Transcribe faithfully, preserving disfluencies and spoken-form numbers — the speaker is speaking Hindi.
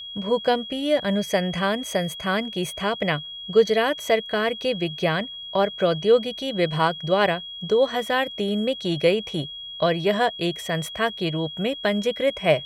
भूकंपीय अनुसंधान संस्थान की स्थापना गुजरात सरकार के विज्ञान और प्रौद्योगिकी विभाग द्वारा दो हजार तीन में की गई थी और यह एक संस्था के रूप में पंजीकृत है।